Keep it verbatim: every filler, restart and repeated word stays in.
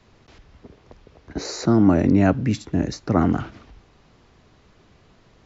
самая необычная страна